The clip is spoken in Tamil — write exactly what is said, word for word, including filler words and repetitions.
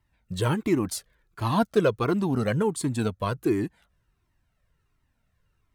ஜாண்டி ரோட்ஸ் காத்துல பறந்து ஒரு ரன் அவுட் செஞ்சத பாத்து